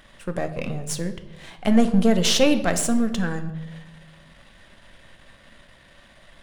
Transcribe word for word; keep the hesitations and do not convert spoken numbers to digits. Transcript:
Rebecca answered, and they can get a shade by summertime.